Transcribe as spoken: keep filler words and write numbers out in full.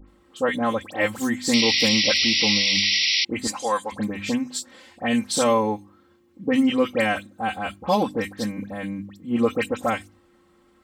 So right now, like every single thing that people need is in horrible conditions. And so then you look at, at, at politics and, and you look at the fact